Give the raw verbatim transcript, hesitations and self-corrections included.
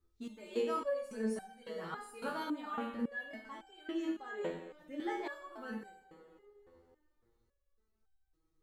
இந்த ஏகாம்பரேஸ்வரர் சன்னதியிலதான் சிவகாமி ஆடிட்டு இருந்தான்னு கல்கி எழுதியிருப்பாரு. அதெல்லாம் ஞாபகம் வருது.